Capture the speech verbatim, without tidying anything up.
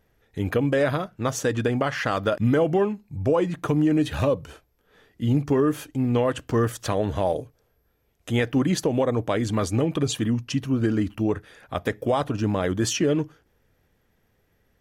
Em Canberra, na sede da embaixada Melbourne Boyd Community Hub, e em Perth, em North Perth Town Hall. Quem é turista ou mora no país, mas não transferiu o título de eleitor até quatro de maio deste ano,